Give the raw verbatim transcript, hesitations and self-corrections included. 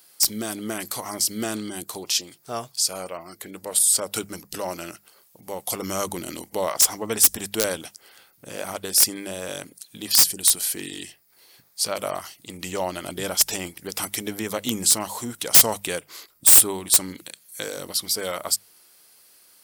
man, man, hans man-man coaching. Ja. Så här, han kunde bara så här, ta ut mig på planen och bara kolla med ögonen. Och bara, alltså, han var väldigt spirituell. Eh, hade sin eh, livsfilosofi. Så här, indianerna, deras tänk. Vet, han kunde veva in sådana sjuka saker. Så liksom, eh, vad ska man säga, alltså,